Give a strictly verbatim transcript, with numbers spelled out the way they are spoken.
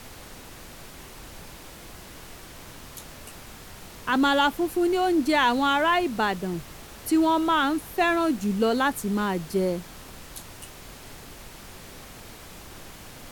Àmàlà funfun ni oúnjẹ àwọn ará Ìbàdàn tí wọ́n máa ń fẹ́ràn jùlọ láti máa jẹ.